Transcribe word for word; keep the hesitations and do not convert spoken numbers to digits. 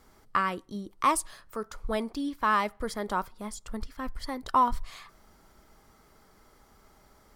I E S for twenty-five percent off. Yes, twenty-five percent off